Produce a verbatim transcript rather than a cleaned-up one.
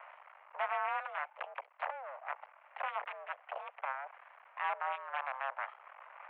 But in reality, I think two of two of the people elbowing one another.